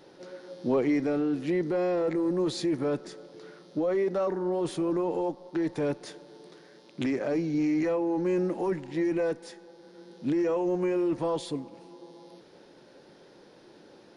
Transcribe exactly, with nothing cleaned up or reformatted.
وإذا الجبال نسفت وإذا الرسل أقتت لأي يوم أجلت ليوم الفصل